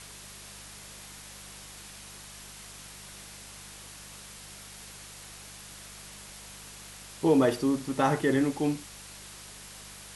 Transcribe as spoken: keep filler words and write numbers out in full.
Pô, mas tu, tu tava querendo com